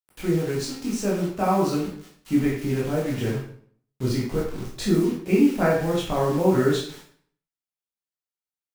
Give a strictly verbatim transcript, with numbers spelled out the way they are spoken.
three hundred sixty-seven thousand cubic feet of hydrogen, was equipped with two eighty-five horsepower motors